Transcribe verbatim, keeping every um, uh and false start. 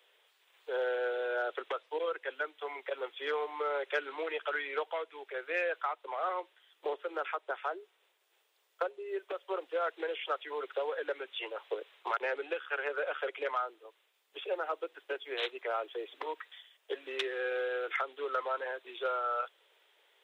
في الباسبور، كلمتهم نكلم فيهم، كلموني قالوا لي رقد وكذا، قعدت معاهم ما وصلنا لحتى حل. قال لي الباسبور نتاعك مانيش نعطيهولك توا الا ما تجينا خويا. معناها من الاخر هذا اخر كلام عندهم. باش انا هبطت التسويه هذيك على الفيسبوك اللي آه الحمد لله معناها ديجا